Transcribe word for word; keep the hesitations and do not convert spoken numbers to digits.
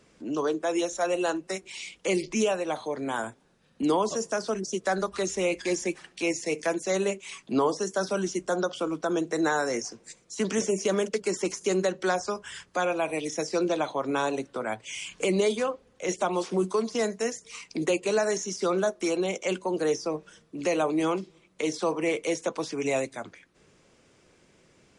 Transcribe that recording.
noventa días adelante el día de la jornada. No se está solicitando que se que se que se cancele, no se está solicitando absolutamente nada de eso. Simple y sencillamente que se extienda el plazo para la realización de la jornada electoral. En ello estamos muy conscientes de que la decisión la tiene el Congreso de la Unión sobre esta posibilidad de cambio.